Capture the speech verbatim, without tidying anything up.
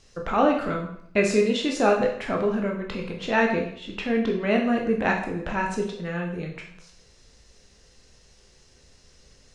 For Polychrome, as soon as she saw that trouble had overtaken Shaggy, she turned and ran lightly back through the passage and out of the entrance.